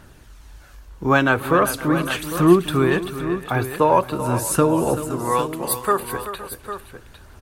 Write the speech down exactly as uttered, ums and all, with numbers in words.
When I first reached through to it, I thought the soul of the world was perfect.